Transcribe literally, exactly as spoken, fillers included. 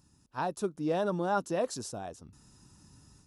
I took the animal out to exercise him.